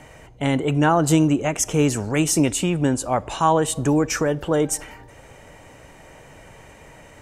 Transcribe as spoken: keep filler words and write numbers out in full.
And acknowledging the X K's racing achievements are polished door tread plates